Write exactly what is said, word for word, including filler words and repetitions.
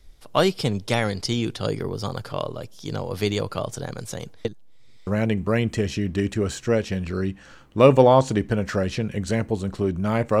I can guarantee you Tiger was on a call, like, you know, a video call to them and saying, surrounding brain tissue due to a stretch injury, low velocity penetration. Examples include knife or